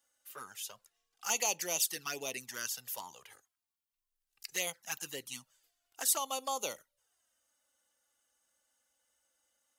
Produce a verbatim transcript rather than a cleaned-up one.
first, so I got dressed in my wedding dress and followed her. There, at the venue, I saw my mother.